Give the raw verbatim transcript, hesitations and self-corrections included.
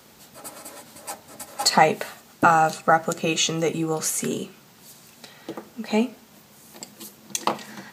type of replication that you will see. Okay?